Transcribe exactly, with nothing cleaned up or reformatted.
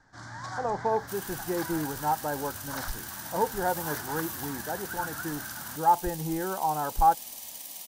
Hello folks, this is J B with Not Thy Works Ministry. I hope you're having a great week. I just wanted to drop in here on our podcast